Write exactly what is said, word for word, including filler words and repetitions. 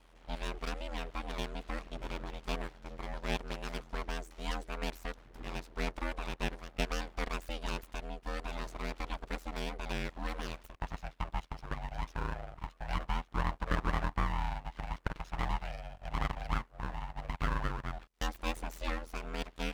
El entrenamiento dinámico iberoamericano tendrá lugar mañana jueves diez de marzo a las cuatro de la tarde. Abel Torresillas, técnico del Observatorio Ocupacional de la U M H. Los expertos, que su mayoría son estudiantes, pueden colaborar para mejorar profesionales de la comunidad. Esta sesión se enmarca